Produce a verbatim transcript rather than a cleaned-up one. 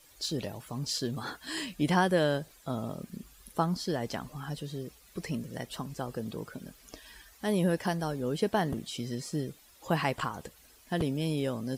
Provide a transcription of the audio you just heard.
治疗方式嘛，以他的呃方式来讲的话，他就是不停的在创造更多可能。那你会看到有一些伴侣其实是会害怕的，它里面也有那